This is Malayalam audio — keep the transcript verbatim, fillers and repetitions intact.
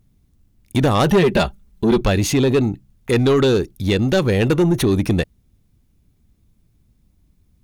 ഇതാദ്യായിട്ടാ ഒരു പരിശീലകൻ എന്നോട് എന്താ വേണ്ടതെന്ന് ചോദിക്കുന്നേ.